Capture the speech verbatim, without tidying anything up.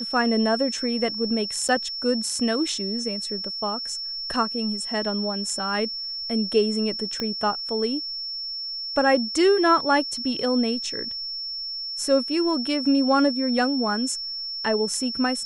"To find another tree that would make such good snowshoes," answered the fox, cocking his head on one side and gazing at the tree thoughtfully. "But I do not like to be ill-natured. So if you will give me one of your young ones, I will seek my